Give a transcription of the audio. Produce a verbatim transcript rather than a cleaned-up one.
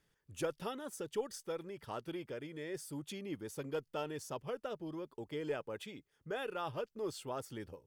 જથ્થાના સચોટ સ્તરની ખાતરી કરીને સૂચીની વિસંગતતાને સફળતાપૂર્વક ઉકેલ્યા પછી મેં રાહતનો શ્વાસ લીધો.